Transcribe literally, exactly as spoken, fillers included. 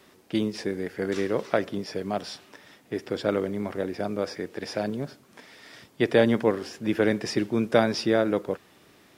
quince de febrero al quince de marzo. Esto ya lo venimos realizando hace tres años y este año por diferentes circunstancias lo corregimos.